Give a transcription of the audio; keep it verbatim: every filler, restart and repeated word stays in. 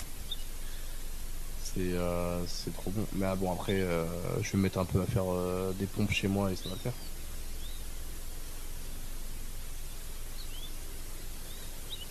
C'est euh, c'est trop bon. Mais ah, bon après euh, je vais me mettre un peu à faire euh, des pompes chez moi et ça va le faire.